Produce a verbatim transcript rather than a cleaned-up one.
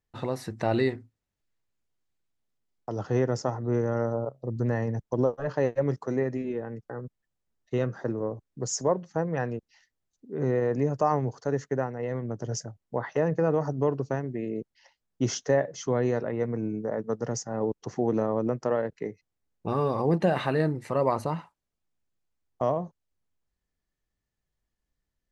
خلاص في التعليم. على خير يا صاحبي، يا ربنا يعينك. والله يا أخي أيام الكلية دي يعني فاهم، أيام حلوة بس برضه فاهم يعني. آه، ليها طعم مختلف كده عن أيام المدرسة، وأحيانا كده الواحد برضه فاهم بيشتاق شوية لأيام ال- المدرسة والطفولة. ولا أنت رأيك إيه؟ اه، هو انت حاليا في رابعة صح؟ آه.